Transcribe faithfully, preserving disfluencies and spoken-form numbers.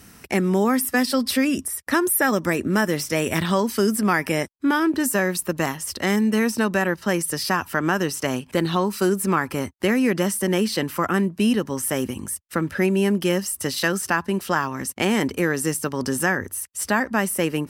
and more special treats. Come celebrate Mother's Day at Whole Foods Market. Mom deserves the best, and there's no better place to shop for Mother's Day than Whole Foods Market. They're your destination for unbeatable savings, from premium gifts to show-stopping flowers and irresistible desserts. Start by saving